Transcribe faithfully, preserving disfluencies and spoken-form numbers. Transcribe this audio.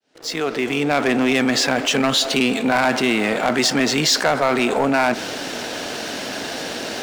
Lectio Divina venujeme sa čnosti nádeje, aby sme získavali o nádej.